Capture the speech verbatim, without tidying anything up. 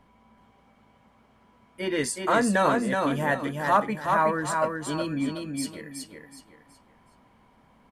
It is it unknown, is unknown if he had the copy powers of any mutant sphere.